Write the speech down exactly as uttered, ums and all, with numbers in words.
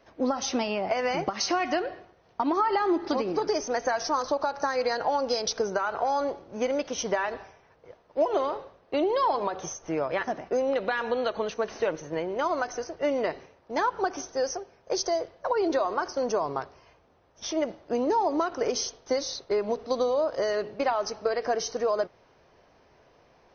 ulaşmayı evet. başardım. Ama hala mutlu değilim. Mutlu değilsin. Mesela şu an sokaktan yürüyen on genç kızdan, on yirmi kişiden onu ünlü olmak istiyor. Yani Tabii. ünlü, ben bunu da konuşmak istiyorum sizinle. Ne olmak istiyorsun? Ünlü. Ne yapmak istiyorsun? İşte oyuncu olmak, sunucu olmak. Şimdi ünlü olmakla eşittir e, mutluluğu e, birazcık böyle karıştırıyor olabilir.